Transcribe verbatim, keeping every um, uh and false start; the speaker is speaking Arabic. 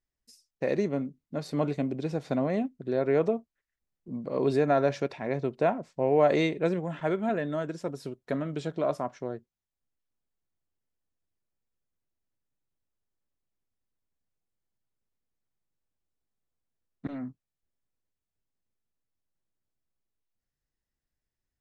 تقريبا نفس المواد اللي كان بيدرسها في ثانويه اللي هي الرياضه، وزياده عليها شويه حاجات وبتاع. فهو ايه لازم يكون حاببها لان هو يدرسها بس كمان بشكل اصعب شويه. امم